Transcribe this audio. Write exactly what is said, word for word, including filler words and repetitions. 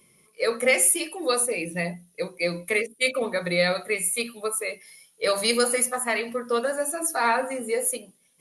Eu cresci com vocês, né? Eu, eu cresci com o Gabriel, eu cresci com você. Eu vi vocês passarem por todas essas fases e assim,